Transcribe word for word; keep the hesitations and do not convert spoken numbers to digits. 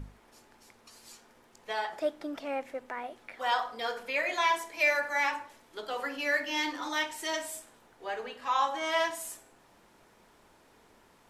The, Taking care of your bike. Well, no, the very last paragraph. Look over here again, Alexis. What do we call this?